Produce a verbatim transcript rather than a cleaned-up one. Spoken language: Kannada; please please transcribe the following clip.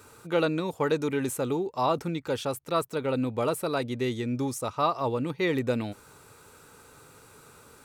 ಗಳನ್ನು ಹೊಡೆದುರುಳಿಸಲು ಆಧುನಿಕ ಶಸ್ತ್ರಾಸ್ತ್ರಗಳನ್ನು ಬಳಸಲಾಗಿದೆ ಎಂದೂ ಸಹ ಅವನು ಹೇಳಿದನು.